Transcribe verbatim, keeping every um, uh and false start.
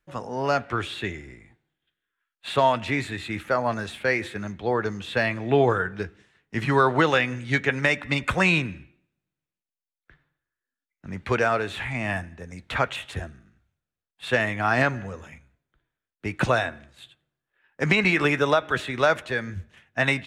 leprosy saw Jesus, he fell on his face and implored him, saying, Lord, if you are willing, you can make me clean. And he put out his hand and he touched him, saying, I am willing, be cleansed. Immediately the leprosy left him, and he